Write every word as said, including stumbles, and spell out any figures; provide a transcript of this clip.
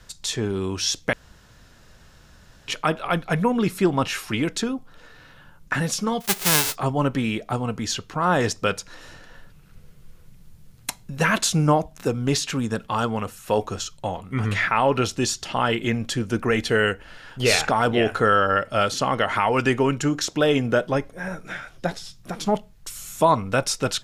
to spend. I, I I normally feel much freer to, and it's not because I want to be I want to be surprised, but that's not the mystery that I want to focus on. Mm-hmm. Like, how does this tie into the greater yeah, Skywalker yeah. Uh, saga? How are they going to explain that? Like, uh, that's that's not fun. That's that's